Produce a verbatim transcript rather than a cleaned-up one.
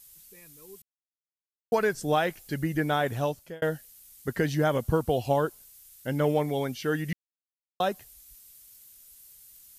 What it's like to be denied health care because you have a Purple Heart and no one will insure you. Do you know what it's like?